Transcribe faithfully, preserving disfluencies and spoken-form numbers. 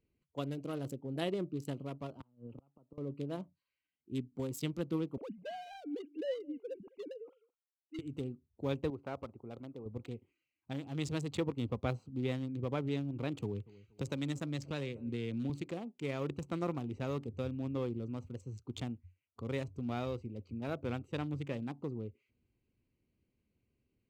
Cuando entro a la secundaria empieza el rap a el rap a todo lo que da y, pues, siempre tuve como ¿Y te cuál te gustaba particularmente, güey? Porque a mí a mí se me hace chido porque mis papás vivían en mis papás vivían en un rancho, güey. Entonces, también esa mezcla de de música que ahorita está normalizado que todo el mundo y los más fresas escuchan corridas tumbados y la chingada, pero antes era música de nacos, güey.